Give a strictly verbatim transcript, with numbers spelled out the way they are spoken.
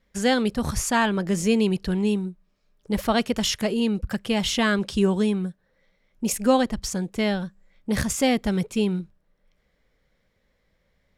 נחזר מתוך הסל, מגזינים, עיתונים. נפרק את השקעים, פקקי השם, כיורים. נסגור את הפסנתר, נכסה את המתים.